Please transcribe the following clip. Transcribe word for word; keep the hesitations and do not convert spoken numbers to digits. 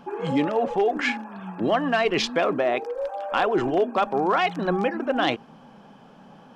You know, folks, one night a spell back, I was woke up right in the middle of the night.